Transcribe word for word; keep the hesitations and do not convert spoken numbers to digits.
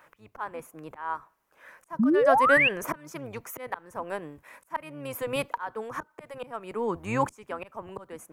비판했습니다. 사건을 저지른 삼십육 세 남성은 살인 미수 및 아동 학대 등의 혐의로 뉴욕지경에 검거됐습니다.